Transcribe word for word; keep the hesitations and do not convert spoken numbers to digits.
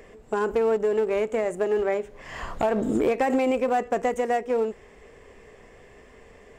वहाँ पे वो दोनों गए थे, हस्बैंड और वाइफ, और एक आध महीने के बाद पता चला कि उन